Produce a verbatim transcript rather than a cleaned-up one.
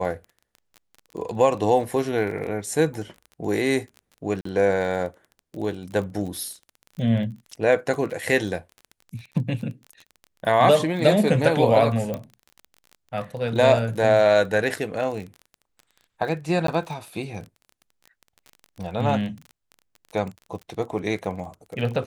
طيب برضه هو مفيهوش غير غير صدر وايه وال والدبوس. امم لا بتاكل خله. انا ما اعرفش ده مين ده جت في ممكن دماغه تاكله وقالك بعظمه س- بقى، اعتقد لا ده كان. ده ده رخم قوي. الحاجات دي انا بتعب فيها. يعني انا امم كان كنت باكل ايه كم واحده كان. يبقى انت